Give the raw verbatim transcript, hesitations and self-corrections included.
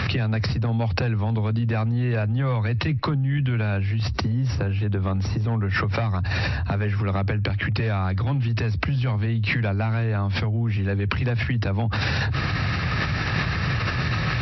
Un accident mortel vendredi dernier à Niort était connu de la justice. Âgé de vingt-six ans, le chauffard avait, je vous le rappelle, percuté à grande vitesse plusieurs véhicules à l'arrêt à un feu rouge. Il avait pris la fuite avant